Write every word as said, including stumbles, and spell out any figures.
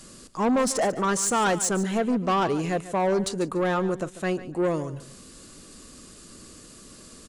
Almost at my side, some heavy body had fallen to the ground with a faint groan.